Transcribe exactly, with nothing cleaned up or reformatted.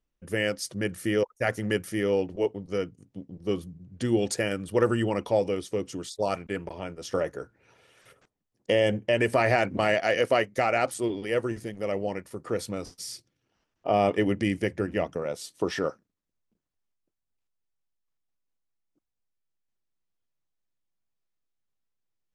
advanced midfield, attacking midfield, what the those dual tens, whatever you want to call those folks who are slotted in behind the striker. And and if I had my if I got absolutely everything that I wanted for Christmas, uh, it would be Victor Gyökeres for sure.